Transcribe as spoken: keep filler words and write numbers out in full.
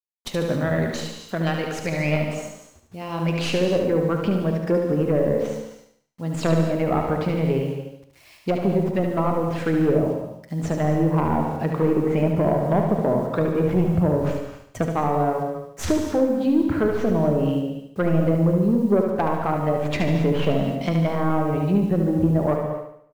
to have emerged from that experience. Yeah, make sure that you're working with good leaders when starting a new opportunity. Yeah, because it's been modeled for you. And so now you have a great example, multiple great examples to follow. So for you personally, Brandon, when you look back on this transition and now you've been leading the